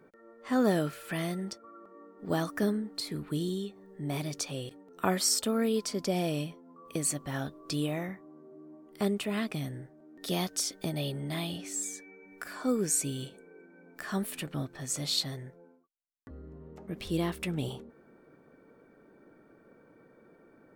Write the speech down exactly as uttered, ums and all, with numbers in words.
Hello, friend. Welcome to We Meditate. Our story today is about deer and dragon. Get in a nice, cozy, comfortable position. Repeat after me.